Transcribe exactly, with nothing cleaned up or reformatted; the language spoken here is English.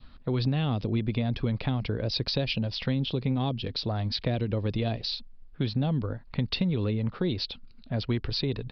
It was now that we began to encounter a succession of strange-looking objects lying scattered over the ice, whose number continually increased as we proceeded.